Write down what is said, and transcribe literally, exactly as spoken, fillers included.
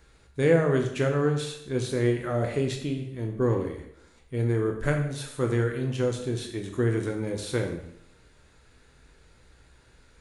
They are as generous as they are hasty and burly, and their repentance for their injustice is greater than their sin.